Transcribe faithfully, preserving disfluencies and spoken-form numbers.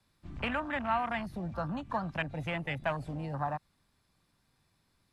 El hombre no ahorra insultos ni contra el presidente de Estados Unidos, Barack